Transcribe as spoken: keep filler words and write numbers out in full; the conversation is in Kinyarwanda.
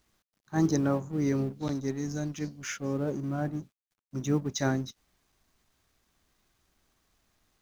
nkanjye navuye mu Bwongereza nje gushora imari mu gihugu cyanjye